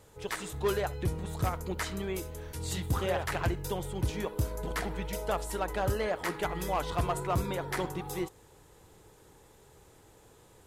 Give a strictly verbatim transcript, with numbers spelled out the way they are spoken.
Cursus scolaire te poussera à continuer. Si frère, car les temps sont durs. Pour trouver du taf c'est la galère. Regarde-moi, je ramasse la merde dans tes vestiaires.